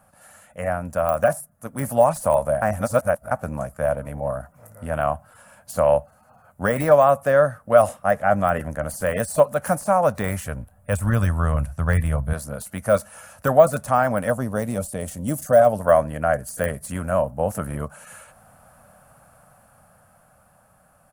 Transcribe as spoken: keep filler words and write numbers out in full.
And uh, that's we've lost all that. It doesn't happen like that anymore, you know. So radio out there, well, I, I'm not even going to say it. So the consolidation has really ruined the radio business, because there was a time when every radio station, you've traveled around the United States, you know, both of you,